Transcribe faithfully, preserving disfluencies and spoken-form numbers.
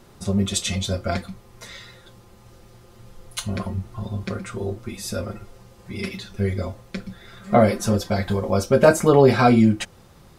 So let me just change that back. Um, Hollow virtual B seven, B eight. There you go. All right, so it's back to what it was. But that's literally how you